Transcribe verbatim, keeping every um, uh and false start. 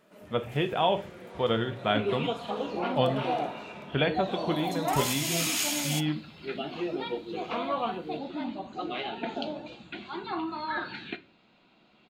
was hält auf vor der Höchstleistung. Und vielleicht hast du Kolleginnen und Kollegen, die